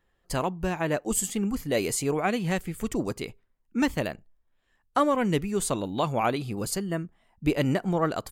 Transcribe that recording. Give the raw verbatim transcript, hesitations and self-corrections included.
تربى على أسس مثلى يسير عليها في فتوته. مثلا أمر النبي صلى الله عليه وسلم بأن نأمر الأطفال